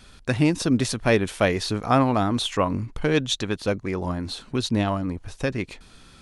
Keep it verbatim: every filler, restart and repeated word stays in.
The handsome, dissipated face of Arnold Armstrong, purged of its ugly lines, was now only pathetic.